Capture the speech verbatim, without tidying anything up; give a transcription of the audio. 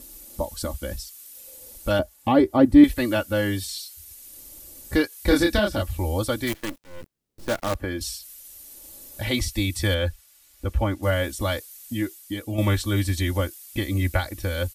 box office. But I, I do think that those, because it does have flaws, I do think the setup is hasty to the point where it's like you it almost loses you, but getting you back to